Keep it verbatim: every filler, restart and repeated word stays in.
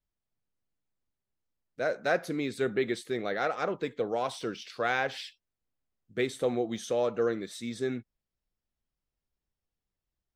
That that to me is their biggest thing. Like, I, I don't think the roster's trash based on what we saw during the season.